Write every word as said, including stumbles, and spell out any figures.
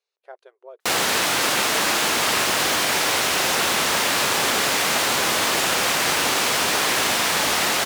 Captain Blood.